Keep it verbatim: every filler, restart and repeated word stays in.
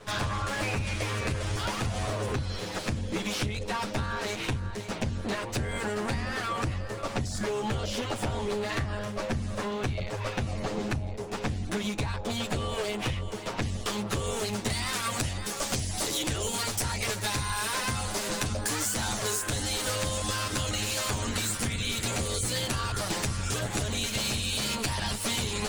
Baby, shake that body, now turn around, slow motion for me now, oh yeah. Girl, you got me going, I'm going down, and you know what I'm talking about. Cause I've been spending all my money on these pretty girls, and I but honey, they ain't got a thing